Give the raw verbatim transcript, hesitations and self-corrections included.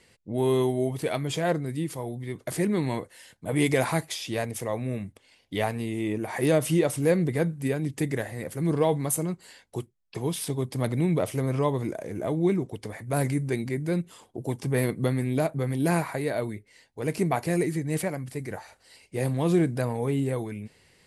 و- وبتبقى مشاعر نظيفة، وبيبقى فيلم ما, ما بيجرحكش يعني في العموم. يعني الحقيقة في أفلام بجد يعني بتجرح، يعني أفلام الرعب مثلا. كنت بص كنت مجنون بأفلام الرعب في الأ- الأول، وكنت بحبها جدا جدا، وكنت ب- بمن لها بمن لها حقيقة قوي. ولكن بعد كده لقيت إن هي فعلا بتجرح. يعني المناظر الدموية